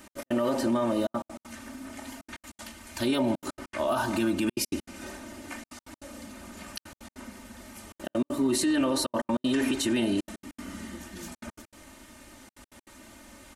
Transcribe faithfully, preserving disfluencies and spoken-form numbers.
waxaa nooga tilmaamayaa tayamumka oo ah gabagabaysi markuu sidii nooga soo ramay wixii jabinayay